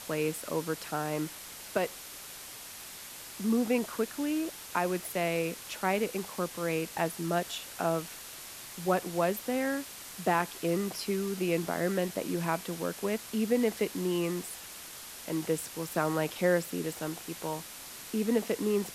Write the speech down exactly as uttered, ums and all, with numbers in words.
place over time. But moving quickly, I would say try to incorporate as much of what was there back into the environment that you have to work with, even if it means, and this will sound like heresy to some people, even if it means